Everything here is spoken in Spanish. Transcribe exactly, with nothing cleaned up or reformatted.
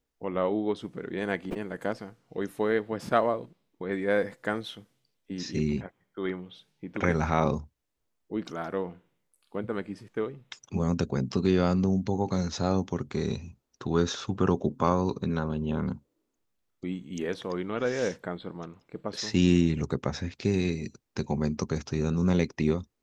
Hola Hugo, súper bien aquí en la casa. Hoy fue, fue sábado, fue día de descanso y, y pues Sí, aquí estuvimos. ¿Y tú qué tal? relajado. Uy, claro. Cuéntame qué hiciste hoy. Bueno, te cuento que yo ando un poco cansado porque estuve súper ocupado en la mañana. Uy, y eso, hoy no era día de descanso, hermano. ¿Qué pasó? Sí, lo que pasa es que te comento que estoy dando una electiva